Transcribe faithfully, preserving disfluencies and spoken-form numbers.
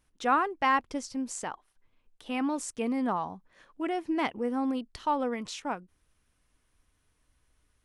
John Baptist himself, camel skin and all, would have met with only tolerant shrug.